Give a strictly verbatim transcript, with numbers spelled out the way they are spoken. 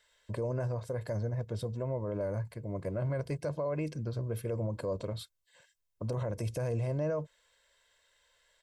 que unas dos, tres canciones de Peso Pluma, pero la verdad es que como que no es mi artista favorito, entonces prefiero como que otros, otros artistas del género.